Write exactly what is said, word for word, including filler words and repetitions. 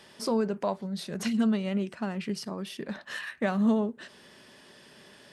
所谓的暴风雪，在他们眼里看来是小雪，然后